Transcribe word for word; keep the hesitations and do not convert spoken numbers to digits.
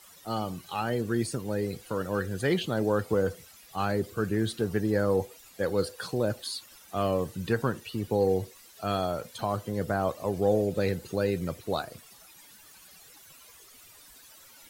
Um, I recently, for an organization I work with, I produced a video that was clips of different people uh, talking about a role they had played in a play.